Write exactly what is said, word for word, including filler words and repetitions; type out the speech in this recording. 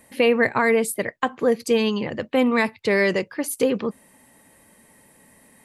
favorite artists that are uplifting, you know, the Ben Rector, the Chris Stapleton,